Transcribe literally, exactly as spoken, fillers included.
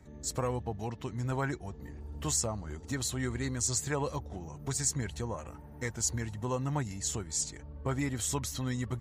Справа по борту миновали отмель, ту самую, где в свое время застряла акула после смерти Лара. Эта смерть была на моей совести. Поверив в собственную непогрешимость,